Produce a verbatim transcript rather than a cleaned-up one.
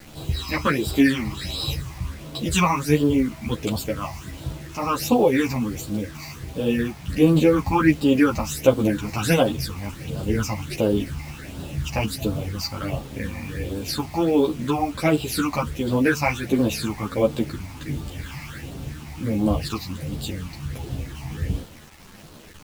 やっぱりスキル一番の責任持ってますから。ただそう言うともですね、えー、現状のクオリティでは出したくないと出せないですよね。やっぱり皆さんの期待、期待値っていうのがありますから、えー、そこをどう回避するかっていうので最終的な出力が変わってくるっていうのが、まあ一つの一面。